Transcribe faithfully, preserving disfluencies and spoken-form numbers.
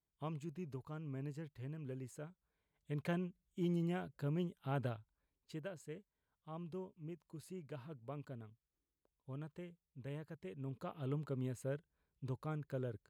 ᱟᱢ ᱡᱩᱫᱤ ᱫᱳᱠᱟᱱ ᱢᱚᱱᱮᱡᱟᱨ ᱴᱷᱮᱱᱮᱢ ᱞᱟᱹᱞᱤᱥᱟ, ᱮᱱᱠᱷᱟᱱ ᱤᱧ ᱤᱧᱟᱹᱜ ᱠᱟᱹᱢᱤᱧ ᱟᱫᱼᱟ ᱪᱮᱫᱟᱜ ᱥᱮ ᱟᱢ ᱫᱚ ᱢᱤᱫ ᱠᱩᱥᱤ ᱜᱟᱦᱟᱠ ᱵᱟᱝ ᱠᱟᱱᱟᱢ ᱾ ᱚᱱᱟᱛᱮ ᱫᱟᱭᱟ ᱠᱟᱛᱮ ᱱᱚᱝᱠᱟ ᱟᱞᱚᱢ ᱠᱟᱹᱢᱤᱭᱟ, ᱥᱟᱨ ᱾ (ᱫᱳᱠᱟᱱ ᱠᱞᱟᱨᱠ)